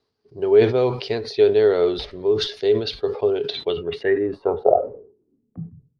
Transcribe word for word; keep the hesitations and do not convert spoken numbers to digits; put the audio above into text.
Nuevo Cancionero's most famous proponent was Mercedes Sosa.